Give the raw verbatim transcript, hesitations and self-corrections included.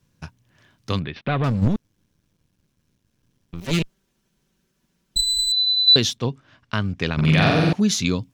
donde estaba muy esto ante la mirada del juicio